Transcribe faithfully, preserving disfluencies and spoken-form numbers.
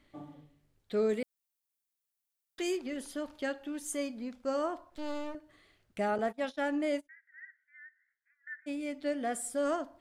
Tous les sortirent tous et du porte, car la Vierge jamais priait de la sorte.